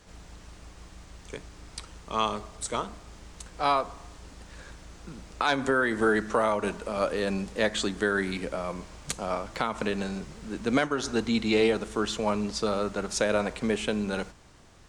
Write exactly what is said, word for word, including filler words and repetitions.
Okay. Uh, Scott? Uh, I'm very, very proud and, uh, and actually very um, uh, confident in the, the members of the D D A are the first ones uh, that have sat on the commission that have